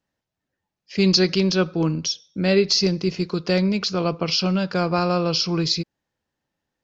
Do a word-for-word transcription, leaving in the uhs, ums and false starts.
Fins a quinze punts: mèrits cientificotècnics de la persona que avala la sol·licitud.